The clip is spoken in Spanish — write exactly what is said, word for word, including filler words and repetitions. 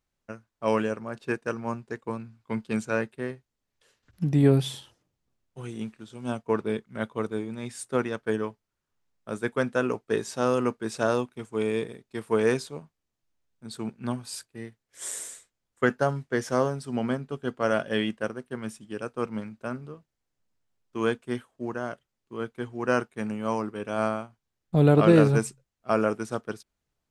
a a bolear machete al monte con con quién sabe qué. Dios. Uy, incluso me acordé me acordé de una historia, pero haz de cuenta lo pesado, lo pesado que fue que fue eso en su no, es que fue tan pesado en su momento que para evitar de que me siguiera atormentando, tuve que jurar, tuve que jurar que no iba a volver a Hablar de hablar de eso. esa a hablar de esa persona.